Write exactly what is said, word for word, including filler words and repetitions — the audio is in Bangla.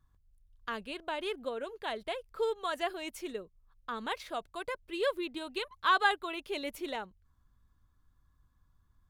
আগের বারের গরমকালটায় খুব মজা হয়েছিল। আমার সবকটা প্রিয় ভিডিও গেম আবার করে খেলেছিলাম।